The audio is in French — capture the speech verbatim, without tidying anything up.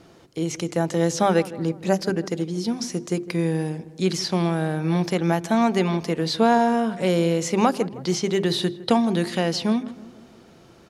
Et ce qui était intéressant avec les plateaux de télévision, c'était qu'ils sont montés le matin, démontés le soir. Et c'est moi qui ai décidé de ce temps de création.